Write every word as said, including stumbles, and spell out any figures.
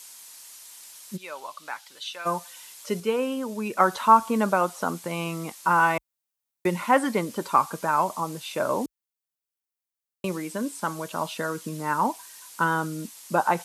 Yo, welcome back to the show. Today we are talking about something I've been hesitant to talk about on the show. Many reasons, some which I'll share with you now. Um, but I